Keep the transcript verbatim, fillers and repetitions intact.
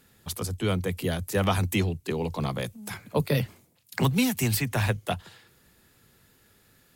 vasta se työntekijä, että siellä vähän tihutti ulkona vettä. Okei. Okay. Mutta mietin sitä, että